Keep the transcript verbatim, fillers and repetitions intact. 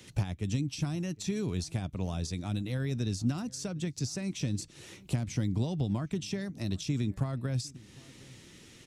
packaging, China, too, is capitalizing on an area that is not subject to sanctions, capturing global market share and achieving progress